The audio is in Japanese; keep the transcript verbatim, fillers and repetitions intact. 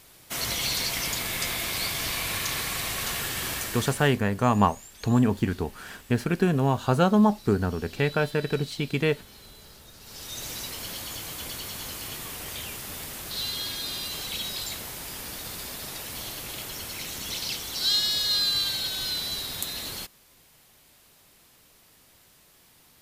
土砂災害がまあ共に起きると。でそれというのはハザードマップなどで警戒されている地域で